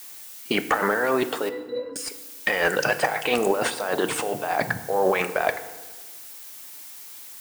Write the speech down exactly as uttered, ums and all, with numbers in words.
He primarily plays an attacking left-sided fullback or wingback.